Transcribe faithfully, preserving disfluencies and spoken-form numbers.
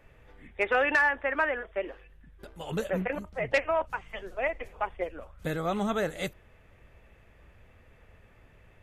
Que soy una enferma de los celos. Hombre, tengo, tengo para hacerlo, ¿eh? Tengo para hacerlo. Pero vamos a ver... Es...